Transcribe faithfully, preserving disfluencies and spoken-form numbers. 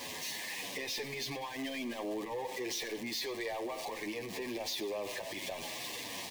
Ese mismo año inauguró el servicio de agua corriente en la ciudad capital.